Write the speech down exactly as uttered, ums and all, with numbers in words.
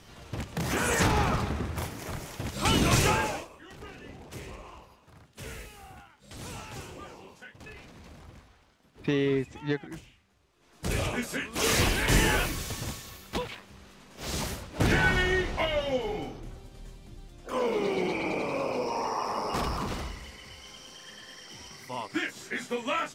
Sí, yo creo. This is the last